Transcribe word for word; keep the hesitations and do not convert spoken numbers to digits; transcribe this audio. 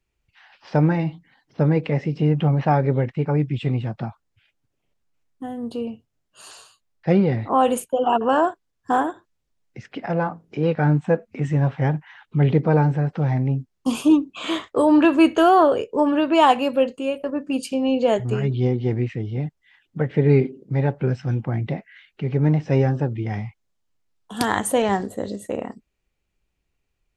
समय समय एक ऐसी चीज है जो हमेशा आगे बढ़ती है, कभी पीछे नहीं जाता. हाँ जी। सही है. और इसके अलावा? हाँ। इसके अलावा एक आंसर इज इनफ यार. मल्टीपल आंसर तो है नहीं. उम्र भी तो, उम्र भी आगे बढ़ती है, कभी पीछे नहीं जाती। हाँ ये ये भी सही है. बट फिर भी मेरा प्लस वन पॉइंट है, क्योंकि मैंने सही आंसर दिया है. हाँ, सही आंसर है, सही आंसर।